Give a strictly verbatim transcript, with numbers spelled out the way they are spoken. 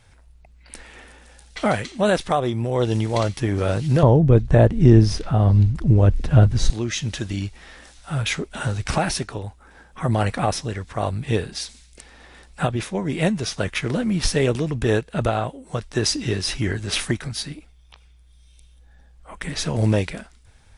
All right, well, that's probably more than you want to uh, know, but that is um, what uh, the solution to the, uh, uh, the classical harmonic oscillator problem is. Now, before we end this lecture, let me say a little bit about what this is here, this frequency. Okay, so omega.